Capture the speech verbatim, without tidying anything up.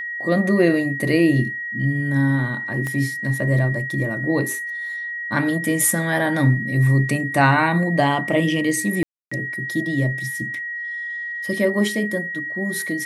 Quando eu entrei na, eu fiz na Federal daqui de Alagoas, a minha intenção era, não, eu vou tentar mudar para engenharia civil, era o que eu queria a princípio. Só que eu gostei tanto do curso que eu